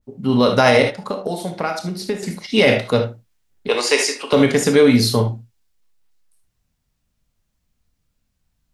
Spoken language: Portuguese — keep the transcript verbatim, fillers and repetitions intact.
do- da época ou são pratos muito específicos de época. Eu não sei se tu também percebeu isso.